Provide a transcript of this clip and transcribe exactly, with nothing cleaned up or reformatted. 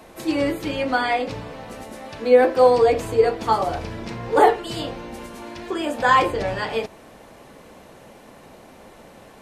You see my miracle Lexita power. Let me please die, Serena.